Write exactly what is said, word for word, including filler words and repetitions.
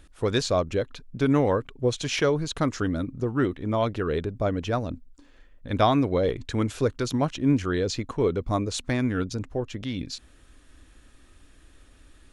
For this object, De Noort was to show his countrymen the route inaugurated by Magellan, and on the way to inflict as much injury as he could upon the Spaniards and Portuguese.